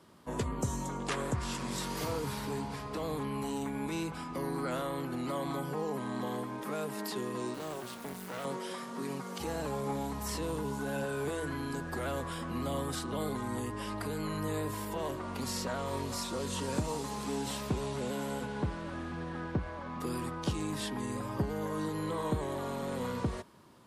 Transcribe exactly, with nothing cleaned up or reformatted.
She's perfect, don't need me around, and I'ma hold my breath till love's been found. We don't care until they're in the ground, and I was lonely, couldn't hear a fucking sound. It's such a helpless feeling, but it keeps me holding on.